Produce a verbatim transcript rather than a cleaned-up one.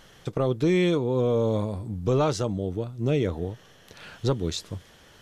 Сапраўды была замова на яго забойства.